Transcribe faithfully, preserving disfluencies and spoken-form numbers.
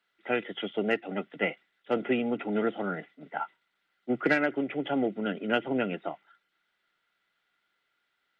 사일 제철소 내 병력들의 전투 임무 종료를 선언했습니다. 우크라이나 군 총참모부는 이날 성명에서